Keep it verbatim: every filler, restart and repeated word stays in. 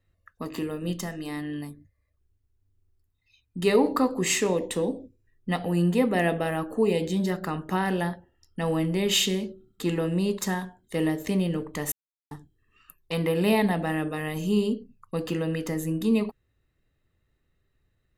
kwa kilomita mia nne. Geuka kushoto na uingie barabara kuu ya Jinja Kampala na uendeshe kilomita thelathini nukta sita. Endelea na barabara hii kwa kilomita zingine